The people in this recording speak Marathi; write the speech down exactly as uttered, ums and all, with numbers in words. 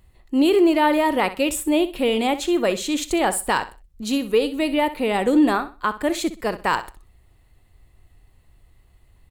निरनिराळ्या रॅकेट्सने खेळण्याची वैशिष्ट्ये असतात, जी वेगवेगळ्या खेळाडूंना आकर्षित करतात.